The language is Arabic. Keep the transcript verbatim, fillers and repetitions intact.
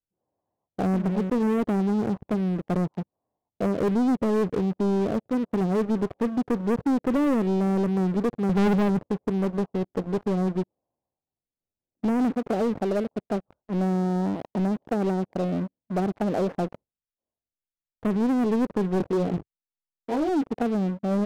آه بحس ان هو طعمها احسن بصراحة. آه قوليلي طيب انتي اصلا في العادي بتحبي تطبخي كده ولا لما يجيلك مزاج بقى بتخشي المطبخ وتطبخي عادي؟ لا انا فاكره قوي، خلي بالك في الطبخ انا انا اسرع على عصر يعني، بعرف اعمل اي حاجه. طب مين اللي بتطبخي يعني؟ اه انتي طبعا.